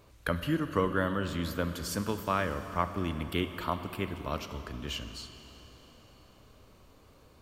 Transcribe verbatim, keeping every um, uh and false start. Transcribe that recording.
Computer programmers use them to simplify or properly negate complicated logical conditions.